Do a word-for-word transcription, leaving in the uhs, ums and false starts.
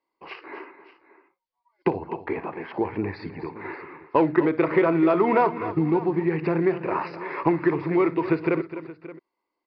Todo queda desguarnecido. Aunque me trajeran la luna, no podría echarme atrás. Aunque los muertos se estremecieran.